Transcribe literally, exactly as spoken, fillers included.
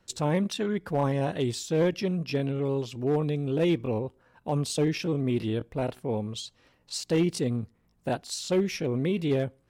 It's time to require a Surgeon General's warning label on social media platforms stating that social media